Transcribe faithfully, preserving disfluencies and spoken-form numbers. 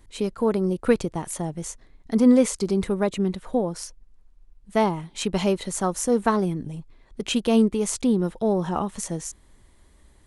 She accordingly quitted that service, and enlisted into a regiment of horse. There she behaved herself so valiantly that she gained the esteem of all her officers.